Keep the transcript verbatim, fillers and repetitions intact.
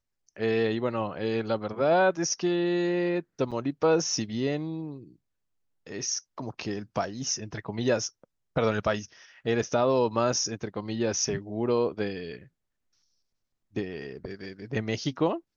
Eh, y bueno, eh, la verdad es que Tamaulipas, si bien es como que el país, entre comillas, perdón, el país, el estado más, entre comillas, seguro de, de, de, de, de- de México.